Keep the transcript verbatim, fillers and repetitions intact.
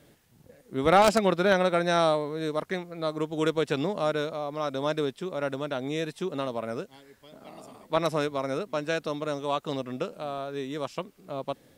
വിവരാവകാശം കൊടുത്തിട്ട് ഞങ്ങൾ കഴിഞ്ഞ വർക്കിംഗ് ഗ്രൂപ്പ് കൂടി പോയി ചെന്നു. അവർ നമ്മൾ ആ ഡിമാൻഡ് വെച്ചു, അവർ ആ ഡിമാൻഡ് അംഗീകരിച്ചു എന്നാണ് പറഞ്ഞത്. ഭരണസമിതി പറഞ്ഞത്. പഞ്ചായത്ത് മെമ്പർ ഞങ്ങൾക്ക് വാക്ക് തന്നിട്ടുണ്ട്. ഈ വർഷം